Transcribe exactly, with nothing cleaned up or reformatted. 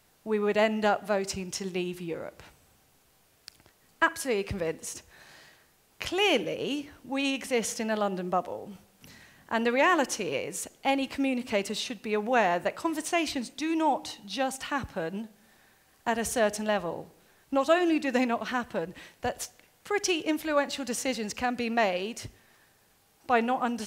we would end up voting to leave Europe. Absolutely convinced. Clearly, we exist in a London bubble. And the reality is, any communicators should be aware that conversations do not just happen at a certain level. Not only do they not happen, that pretty influential decisions can be made by not under